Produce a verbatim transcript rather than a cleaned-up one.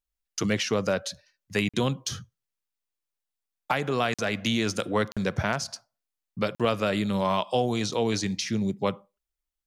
to make sure that they don't idolize ideas that worked in the past, but rather, you know, are always, always in tune with what